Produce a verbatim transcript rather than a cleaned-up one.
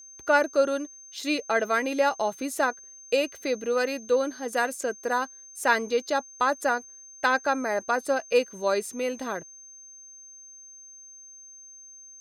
उपकार करून श्री अडवाणील्या ऑफिसाक एक फेब्रुवारी दोन हजार सतरा सांजेच्या पांचांक ताका मेळपाचो एक व्हॉईसमेल धाड